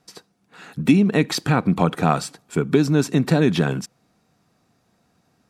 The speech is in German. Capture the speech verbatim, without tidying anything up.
dem Expertenpodcast für Business Intelligence.